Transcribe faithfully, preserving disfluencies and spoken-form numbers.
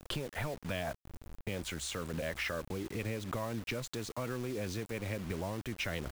Can't help that, answered Servadac sharply. It has gone just as utterly as if it had belonged to China.